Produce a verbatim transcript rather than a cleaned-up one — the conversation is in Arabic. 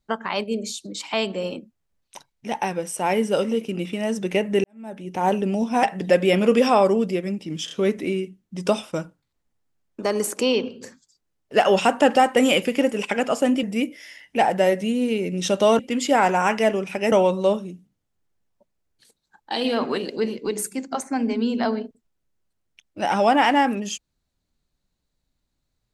اتحرك عادي، مش مش حاجة يعني. لا بس عايزه اقولك ان في ناس بجد لما بيتعلموها ده بيعملوا بيها عروض يا بنتي، مش شويه ايه دي تحفه. ده السكيت. لا وحتى بتاعه التانية فكره الحاجات اصلا انت دي، لا ده دي يعني شطار تمشي على عجل والحاجات والله. ايوه، وال وال والسكيت اصلا جميل قوي. لا هو انا انا مش